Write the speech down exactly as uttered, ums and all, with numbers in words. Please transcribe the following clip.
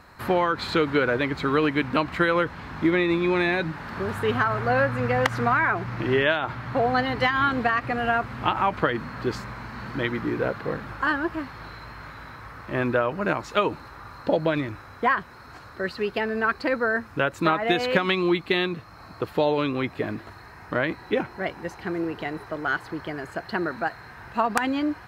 Far, so good. I think it's a really good dump trailer. You have anything you want to add? We'll see how it loads and goes tomorrow. Yeah. Pulling it down, backing it up. I'll probably just maybe do that part. Oh, okay. And uh, what else? Oh, Paul Bunyan. Yeah. First weekend in October. That's Friday. Not this coming weekend, the following weekend, right? Yeah. Right, this coming weekend, the last weekend of September. But Paul Bunyan,